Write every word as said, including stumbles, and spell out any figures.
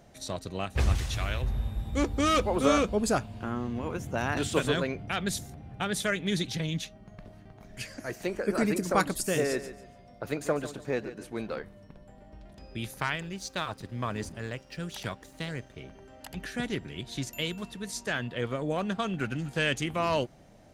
started laughing like a child. What was that? What was that? Um, what was that? Just something. Atmos atmospheric music change. I think. I, I need to go back upstairs. Appeared, I think someone just appeared at this window. We finally started Molly's electroshock therapy. Incredibly, she's able to withstand over one hundred thirty volts.